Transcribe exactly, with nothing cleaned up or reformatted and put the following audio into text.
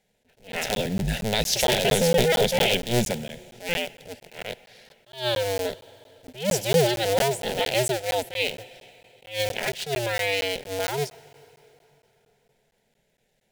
It's really nice try. There's, there's probably bees in there. Right. Right. Um, bees do live in wells, though. That is a real thing. And actually, my mom's